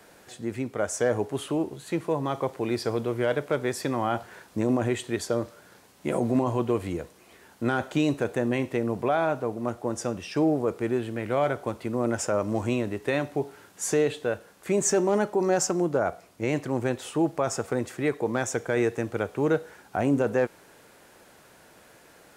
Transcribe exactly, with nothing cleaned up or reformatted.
De vir para a Serra ou para o Sul, se informar com a polícia rodoviária para ver se não há nenhuma restrição em alguma rodovia. Na quinta também tem nublado, alguma condição de chuva, período de melhora, continua nessa morrinha de tempo. Sexta, fim de semana começa a mudar. Entra um vento sul, passa a frente fria, começa a cair a temperatura, ainda deve